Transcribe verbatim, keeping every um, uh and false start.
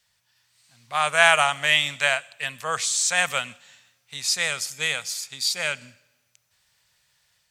And by that I mean that in verse seven, he says this. He said,